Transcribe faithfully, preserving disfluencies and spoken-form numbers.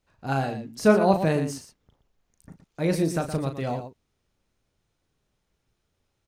Uh, so on offense, I guess we can stop talking about the all.